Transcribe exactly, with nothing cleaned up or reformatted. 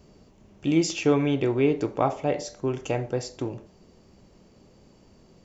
Please Show Me The Way to Pathlight School Campus two